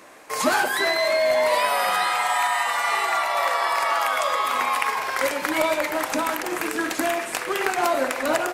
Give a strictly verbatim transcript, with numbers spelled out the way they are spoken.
Jesse! And if you have a good time, this is your chance. Scream it out and let it